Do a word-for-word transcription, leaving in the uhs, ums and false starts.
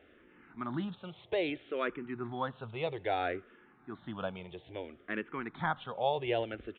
I'm going to leave some space so I can do the voice of the other guy. You'll see what I mean in just a moment. And it's going to capture all the elements that